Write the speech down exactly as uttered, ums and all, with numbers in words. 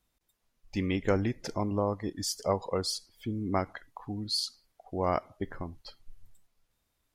Die Megalith-Anlage ist auch als Finnmark Kulskaa bekannt.